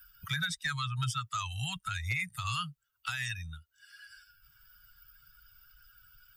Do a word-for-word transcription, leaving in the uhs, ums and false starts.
Ο Κλίνας και έβαζε μέσα τα ο, τα ι, τα α, αέρινα.